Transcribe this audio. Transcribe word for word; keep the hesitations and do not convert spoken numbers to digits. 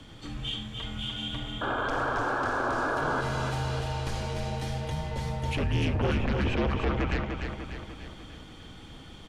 चलिए